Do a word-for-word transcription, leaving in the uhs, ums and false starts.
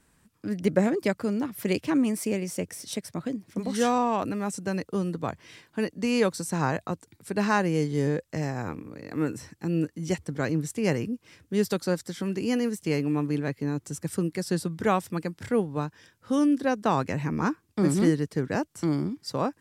Det behöver inte jag kunna, för det kan min serie sex köksmaskin från Bosch. Ja, nej men alltså den är underbar. Hörrni, det är också så här, att, för det här är ju eh, en jättebra investering. Men just också eftersom det är en investering och man vill verkligen att det ska funka, så är det så bra för man kan prova hundra dagar hemma med mm. fri returrätt. Mm. Så.